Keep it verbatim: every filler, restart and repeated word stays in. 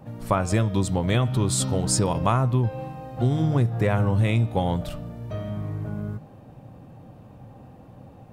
fazendo dos momentos com o seu amado um eterno reencontro.